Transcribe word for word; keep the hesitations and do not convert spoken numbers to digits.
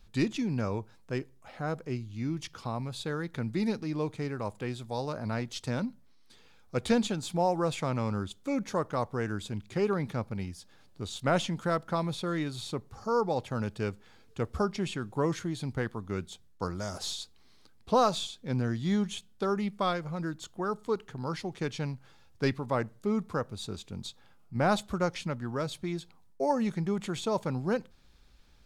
Did you know they have a huge commissary conveniently located off De Zavala and I H ten? Attention small restaurant owners, food truck operators, and catering companies. The Smash and Crab Commissary is a superb alternative to purchase your groceries and paper goods for less. Plus, in their huge thirty-five hundred square foot commercial kitchen, they provide food prep assistance, mass production of your recipes, or you can do it yourself and rent